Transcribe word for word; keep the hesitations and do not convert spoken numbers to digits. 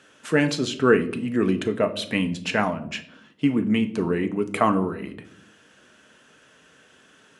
Francis Drake eagerly took up Spain's challenge. He would meet the raid with counter-raid.